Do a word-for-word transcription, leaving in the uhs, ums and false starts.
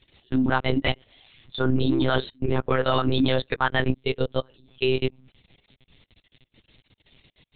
seguramente son niños, me acuerdo niños que van al instituto y que